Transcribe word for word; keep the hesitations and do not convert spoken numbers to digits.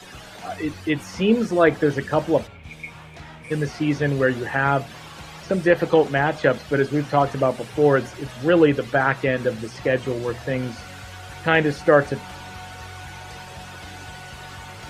uh, it, it seems like there's a couple of in the season where you have some difficult matchups, but as we've talked about before, it's it's really the back end of the schedule where things kind of start to